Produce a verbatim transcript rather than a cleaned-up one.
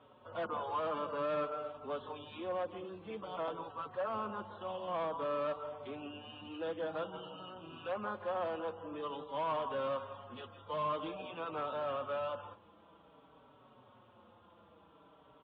أبوابا وسيرت الجبال فكانت سرابا إن جهنم كانت مرصادا للطاغين مآبا